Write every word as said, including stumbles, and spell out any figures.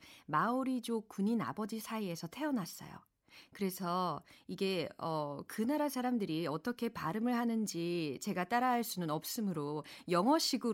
마오리족 군인 아버지 사이에서 태어났어요. 그래서 이게 어, 그 나라 사람들이 어떻게 발음을 하는지 제가 따라할 수는 없으므로 영어식으로